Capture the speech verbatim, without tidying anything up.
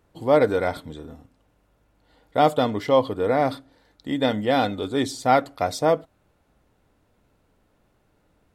ور درخت می زدن. رفتم رو شاخ درخت، دیدم یه اندازه صد قصب